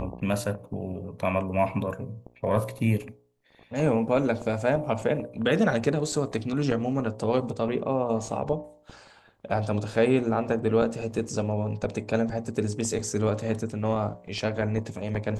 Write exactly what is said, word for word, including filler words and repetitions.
اتمسك واتعمل له محضر وحوارات كتير. ايوه بقول لك فا- فاهم حرفيا. بعيدا عن كده، بص هو التكنولوجيا عموما اتطورت بطريقه صعبه. يعني انت متخيل عندك دلوقتي حته زي ما هو انت بتتكلم في حته السبيس اكس دلوقتي، حته ان هو يشغل نت في اي مكان